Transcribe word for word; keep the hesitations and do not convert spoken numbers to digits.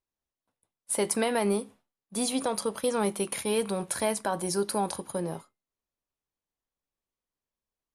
Cette même année, dix-huit entreprises ont été créées dont treize par des auto-entrepreneurs.